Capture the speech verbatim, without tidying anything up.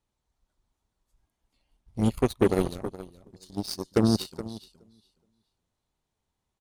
Mifos Quadrilla utilise cette omission.